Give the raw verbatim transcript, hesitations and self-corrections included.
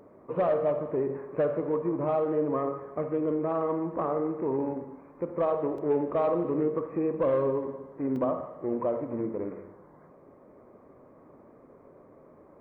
सासुते सहस्रकोटि उदाहरणेन मा अश्वगंधां पान्तु तत्रादो ओंकारं ध्वनि प्रक्षेप। तीन बार ओंकार की ध्वनि करेंगे।